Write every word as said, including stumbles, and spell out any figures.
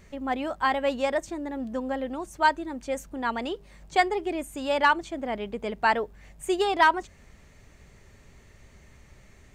మరియు అరవై ఎర్రచందనం దుంగలను స్వాధీనం చేసుకున్నామని చంద్రగిరి సీఐ రామచంద్రారెడ్డి తెలిపారు. సీఐ రామ